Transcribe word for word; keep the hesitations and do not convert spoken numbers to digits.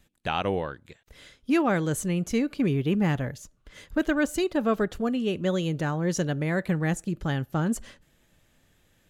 dot org. You are listening to Community Matters. With the receipt of over twenty-eight million dollars in American Rescue Plan funds,